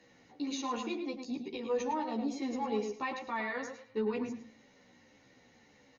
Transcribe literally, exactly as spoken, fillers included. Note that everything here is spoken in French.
Il change vite d'équipe et rejoint à la mi-saison les Spitfires de Wednesday.